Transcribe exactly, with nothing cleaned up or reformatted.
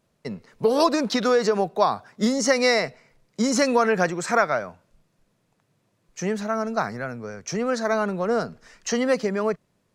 모든 기도의 제목과 인생의 인생관을 가지고 살아가요. 주님 사랑하는 거 아니라는 거예요. 주님을 사랑하는 거는 주님의 계명을